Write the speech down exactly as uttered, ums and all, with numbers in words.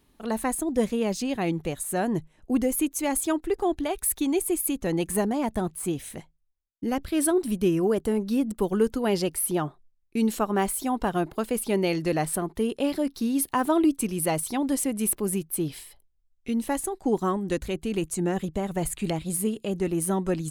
la façon de réagir à une personne ou de situations plus complexes qui nécessitent un examen attentif. La présente vidéo est un guide pour l'auto-injection. Une formation par un professionnel de la santé est requise avant l'utilisation de ce dispositif. Une façon courante de traiter les tumeurs hypervascularisées est de les emboliser.